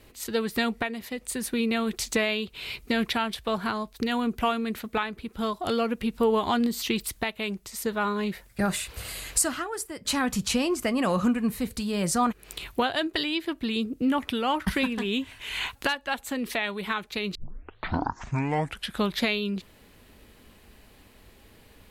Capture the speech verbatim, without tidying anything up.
So there was no benefits as we know today, no charitable help, no employment for blind people. A lot of people were on the streets begging to survive. Gosh. So how has the charity changed then, you know, one hundred fifty years on? Well, unbelievably, not a lot really. that That's unfair. We have changed. Logical change.